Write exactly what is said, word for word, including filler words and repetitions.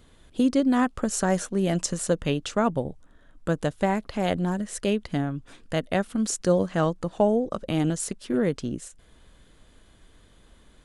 He did not precisely anticipate trouble, but the fact had not escaped him that Ephraim still held the whole of Anna's securities.